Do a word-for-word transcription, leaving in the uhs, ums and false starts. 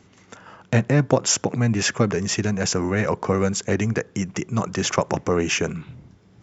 An airport spokesman described the incident as a rare occurrence, adding that it did not disrupt operations.